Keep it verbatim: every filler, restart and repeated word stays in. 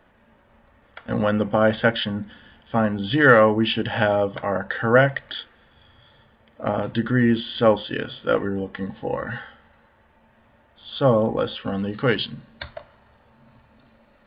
And when the bisection finds zero, we should have our correct uh, degrees Celsius that we were looking for. So let's run the equation.